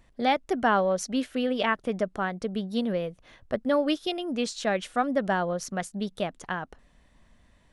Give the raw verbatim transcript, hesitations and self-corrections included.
Let the bowels be freely acted upon to begin with, but no weakening discharge from the bowels must be kept up.